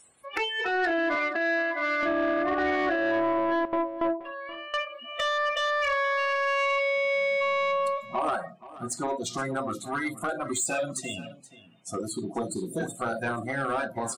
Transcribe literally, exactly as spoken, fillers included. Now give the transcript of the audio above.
Let's go with the string number three, fret number seventeen. So this would equate to the fifth fret down here, right? Plus